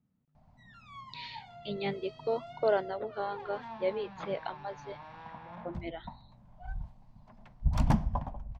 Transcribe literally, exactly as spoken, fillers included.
inyandiko koranabuhanga yabitse amaze gukomera